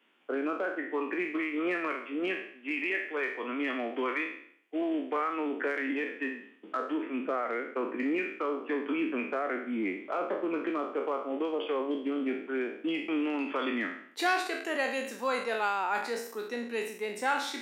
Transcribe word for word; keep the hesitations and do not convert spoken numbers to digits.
străinătate contribuie nemărginit direct la economia Moldovei cu banul care este adus în țară sau trimis sau cheltuit în țară de ei. Asta până când a scăpat Moldova și au avut de unde să nu în faliment. Ce așteptări aveți voi de la acest scrutin prezidențial și